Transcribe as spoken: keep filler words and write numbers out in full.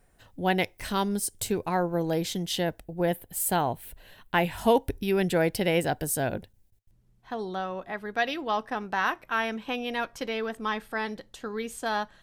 when it comes to our relationship with self. I hope you enjoyed today's episode. Hello, everybody. Welcome back. I am hanging out today with my friend Teresa